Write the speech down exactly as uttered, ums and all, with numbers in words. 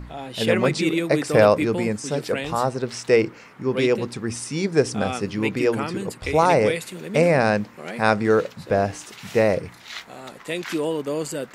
Uh, and then once you exhale, you'll be in such a positive state. You will be able to receive this message. You will be able to apply it and have your best day. Thank you all of those that